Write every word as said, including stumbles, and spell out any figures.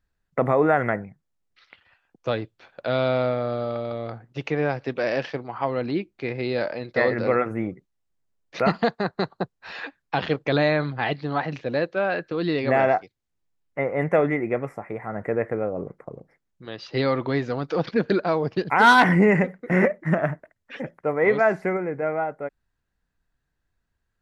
طب هقول ألمانيا. طيب، آه دي كده هتبقى آخر محاولة ليك، هي أنت آه، قلت ألم... البرازيل. صح. آخر كلام، هعد من واحد لثلاثة تقول لي الإجابة لا لا، الأخيرة. إيه، انت قولي الإجابة الصحيحة، انا كده كده غلط خلاص. ماشي، هي أورجواي زي ما أنت قلت في الأول. آه. طب ايه بقى بص، الشغل ده بقى؟ طيب.